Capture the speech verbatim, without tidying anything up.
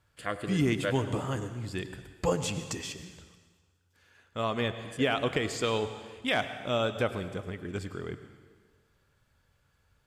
calculated. V H one Behind the Music, Bungie Edition. Oh man, yeah. Okay, so yeah, uh, definitely, definitely agree. That's a great way.